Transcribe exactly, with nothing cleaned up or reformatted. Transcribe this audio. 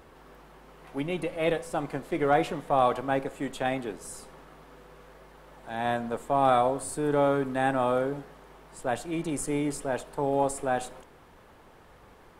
we need to edit some configuration file to make a few changes. And the file sudo nano slash etc slash tor slash